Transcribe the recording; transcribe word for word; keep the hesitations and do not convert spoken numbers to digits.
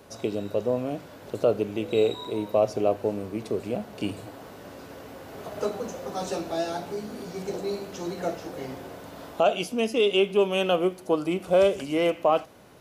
के जनपदों में तथा दिल्ली के कई पास इलाकों में भी चोरियां की हैं। अब तक कुछ पता चल पाया कि ये कितनी चोरी कर चुके हैं? हाँ, इसमें से एक जो मेन अभियुक्त कुलदीप है, ये पाँच